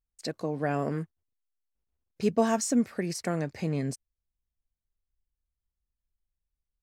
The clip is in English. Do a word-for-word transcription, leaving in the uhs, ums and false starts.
mystical realm, people have some pretty strong opinions.